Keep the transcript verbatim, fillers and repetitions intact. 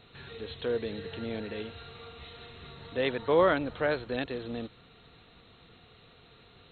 disturbing the community. David Boren, the president, is an